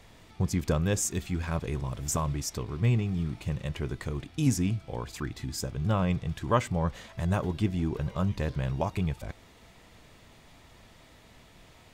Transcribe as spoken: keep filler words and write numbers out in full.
Once you've done this, if you have a lot of zombies still remaining, you can enter the code EASY, or three two seven nine, into Rushmore, and that will give you an Undead Man walking effect.